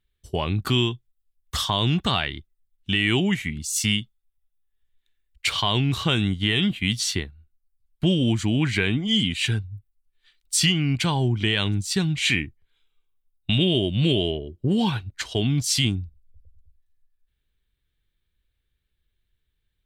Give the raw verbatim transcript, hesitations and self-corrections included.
还歌，唐代，刘禹锡。长恨言语浅，不如人意深。今朝两相识，脉脉万重心。